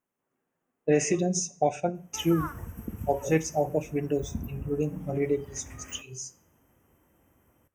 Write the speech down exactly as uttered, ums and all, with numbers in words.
Residents often threw objects out of windows, including holiday Christmas trees.